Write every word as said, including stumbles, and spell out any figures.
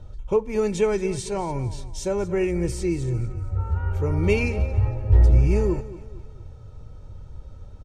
Hope you enjoy these songs celebrating the season. From me to you.